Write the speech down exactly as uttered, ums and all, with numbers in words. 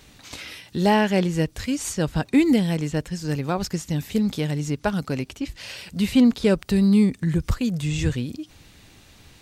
La réalisatrice, enfin une des réalisatrices, vous allez voir, parce que c'est un film qui est réalisé par un collectif, du film qui a obtenu le prix du jury,